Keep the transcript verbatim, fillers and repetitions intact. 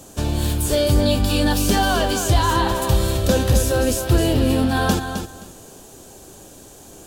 Ценники на все висят, только совесть пылью на